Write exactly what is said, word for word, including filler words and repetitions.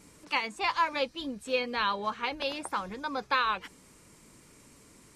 感谢二位并肩呐、啊，我还没嗓子那么大。